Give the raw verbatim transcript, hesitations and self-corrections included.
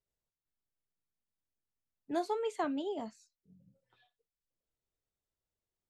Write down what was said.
No son mis amigas.